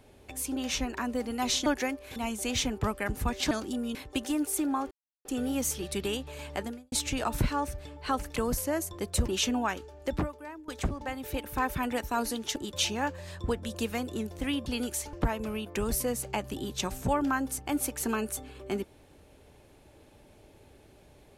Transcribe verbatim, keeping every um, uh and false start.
Vaccination under the National Children Immunization Program for Children Immune begins simultaneously today at the Ministry of Health, Health Doses, the two nationwide. The program, which will benefit five hundred thousand children each year, would be given in three clinics, primary doses at the age of four months and six months, and the